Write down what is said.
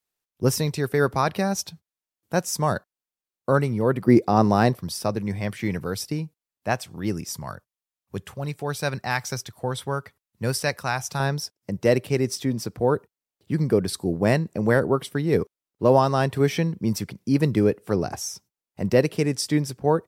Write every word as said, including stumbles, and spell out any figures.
Listening to your favorite podcast? That's smart. Earning your degree online from Southern New Hampshire University? That's really smart. With twenty-four seven access to coursework, no set class times, and dedicated student support, you can go to school when and where it works for you. Low online tuition means you can even do it for less. And dedicated student support